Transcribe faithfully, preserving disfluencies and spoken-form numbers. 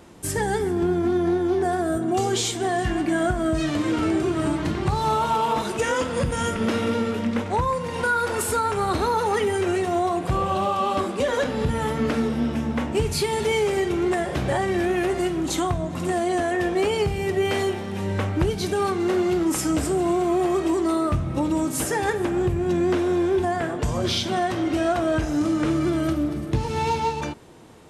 Sen de boş ver gönlüm, ah gönlüm, ondan sana hayır yok. Ah gönlüm, içerimde derdim çok, değer mi bir vicdansız uğruna? Unut sen de boş ver gönlüm.